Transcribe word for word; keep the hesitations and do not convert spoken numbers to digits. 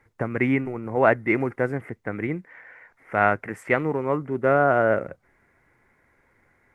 تمرين وان هو قد ايه ملتزم في التمرين. فكريستيانو رونالدو ده